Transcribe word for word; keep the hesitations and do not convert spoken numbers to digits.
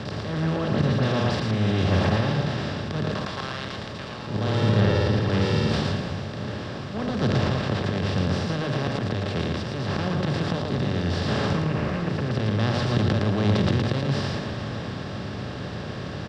Everyone has asked me, but long as waiting. One of the complications that I've had for decades is how difficult it is when there's a massively better way to do things.